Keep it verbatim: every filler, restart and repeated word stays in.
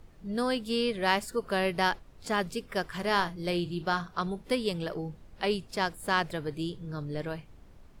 ꯅꯣꯏꯒꯤ ꯔꯥꯏꯁ ꯀꯨꯀꯔꯗ ꯆꯥꯖꯤꯛꯀ ꯈꯔ ꯂꯩꯔꯤꯕ ꯑꯃꯨꯛꯇ ꯌꯦꯡꯂꯛꯎ, ꯑꯩ ꯆꯥꯛ ꯆꯥꯗ꯭ꯔꯕꯗꯤ ꯉꯝꯂꯔꯣꯏ꯫